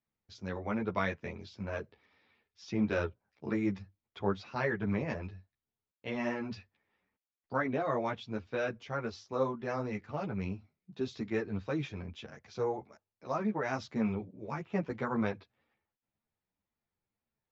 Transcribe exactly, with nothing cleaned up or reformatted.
and they were wanting to buy things, and that seemed to lead towards higher demand. And right now we're watching the Fed try to slow down the economy just to get inflation in check. So a lot of people are asking, why can't the government